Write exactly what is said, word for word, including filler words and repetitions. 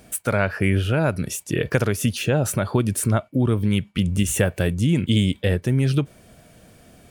страха и жадности, который сейчас находится на уровне пятьдесят один, и это, между